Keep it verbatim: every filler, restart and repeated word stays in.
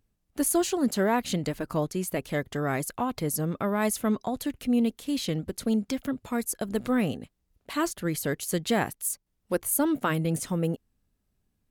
The social interaction difficulties that characterize autism arise from altered communication between different parts of the brain, past research suggests, with some findings homing